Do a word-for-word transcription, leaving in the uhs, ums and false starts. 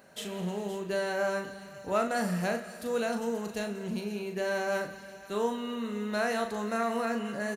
شهودا ومهدت له تمهيدا ثم يطمع أن